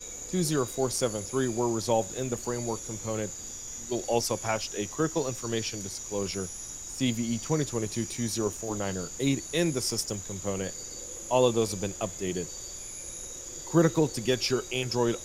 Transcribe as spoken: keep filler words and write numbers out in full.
two zero four seven three were resolved in the framework component. Google also patched a critical information disclosure, C V E twenty twenty-two dash two zero four nine eight, in the system component. All of those have been updated. Critical to get your Android